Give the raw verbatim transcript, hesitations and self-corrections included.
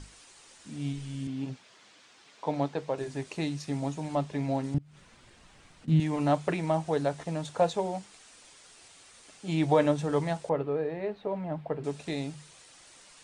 ¿Y cómo te parece que hicimos un matrimonio? Y una prima fue la que nos casó. Y bueno, solo me acuerdo de eso, me acuerdo que